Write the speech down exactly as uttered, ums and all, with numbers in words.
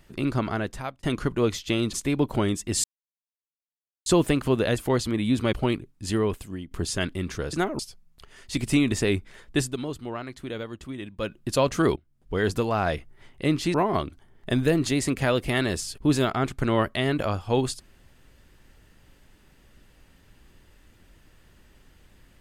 income on a top ten crypto exchange stablecoins is so thankful that it's forcing me to use my zero point zero three percent interest. Now, she continued to say, this is the most moronic tweet I've ever tweeted, but it's all true. Where's the lie? And she's wrong. And then Jason Calacanis, who's an entrepreneur and a host